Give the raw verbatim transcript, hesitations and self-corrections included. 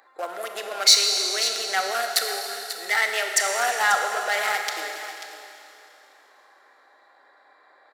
Kwa mujibu wa mashahidi wengi na watu ndani ya utawala wa baba yake,